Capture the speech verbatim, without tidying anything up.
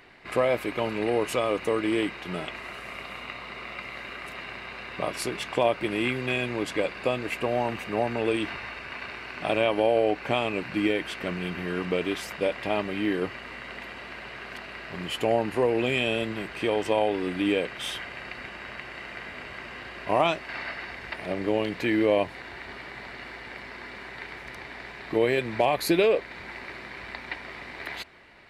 Traffic on the lower side of thirty-eight tonight. About six o'clock in the evening, we've got thunderstorms. Normally I'd have all kind of D X coming in here, but it's that time of year. When the storms roll in, it kills all of the D X. Alright, I'm going to uh, go ahead and box it up.